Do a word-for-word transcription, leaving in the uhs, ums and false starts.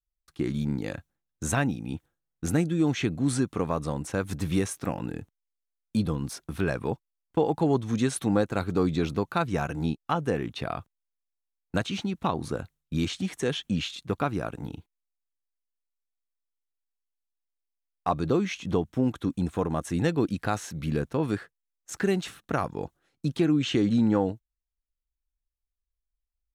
linie. Za nimi znajdują się guzy prowadzące w dwie strony. Idąc w lewo, po około dwudziestu metrach dojdziesz do kawiarni Adelcia. Naciśnij pauzę, jeśli chcesz iść do kawiarni. Aby dojść do punktu informacyjnego i kas biletowych, skręć w prawo i kieruj się linią